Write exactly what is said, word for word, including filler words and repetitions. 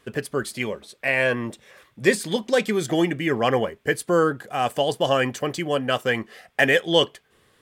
the Pittsburgh Steelers. And this looked like it was going to be a runaway. Pittsburgh uh, falls behind twenty-one nothing, and it looked